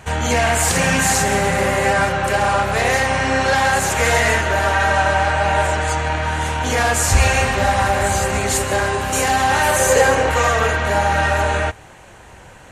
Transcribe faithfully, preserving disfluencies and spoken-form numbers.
Y así se acaben las guerras, y así las distancias se acortan.